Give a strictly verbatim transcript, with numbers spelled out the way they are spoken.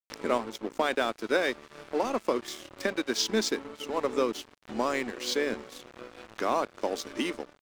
You know, as we'll find out today, a lot of folks tend to dismiss it as one of those minor sins. God calls it evil.